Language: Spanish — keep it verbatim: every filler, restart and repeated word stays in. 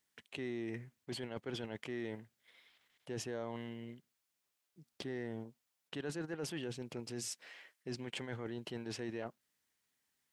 que pues una persona que ya sea un que quiera hacer de las suyas, entonces es mucho mejor y entiendo esa idea.